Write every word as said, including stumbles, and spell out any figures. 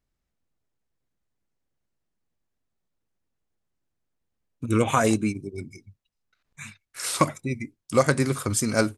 دي لوحة ايه دي؟ دي- دي- لوحة دي دي لوحة دي اللي بخمسين ألف.